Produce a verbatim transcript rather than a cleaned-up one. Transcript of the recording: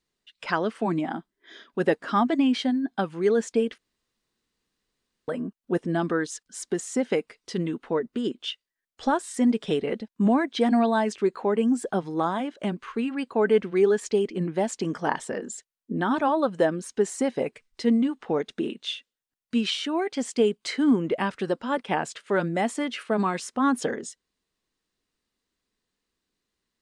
California, with a combination of real estate with numbers specific to Newport Beach, plus syndicated, more generalized recordings of live and pre-recorded real estate investing classes, not all of them specific to Newport Beach. Be sure to stay tuned after the podcast for a message from our sponsors.